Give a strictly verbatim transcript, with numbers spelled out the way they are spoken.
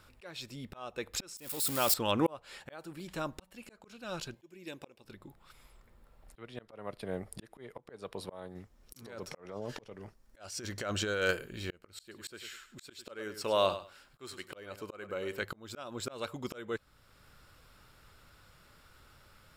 Každý pátek přesně v osmnáct nula nula a já tu vítám Patrika Kořenáře. Dobrý den, pane Patriku. Dobrý den, pane Martine. Děkuji opět za pozvání. Je to pravidelného pořadu. Já si říkám, že, že prostě už seš, už seš tady docela jako zvyklý na to tady bejt, jako možná, možná za chvilku tady budeš